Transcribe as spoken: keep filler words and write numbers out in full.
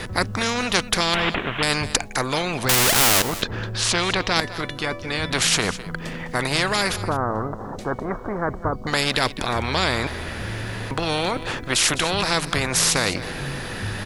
At noon the tide went a long way out, so that I could get near the ship, and here I found that if we had but made up our mind, board, we should all have been safe.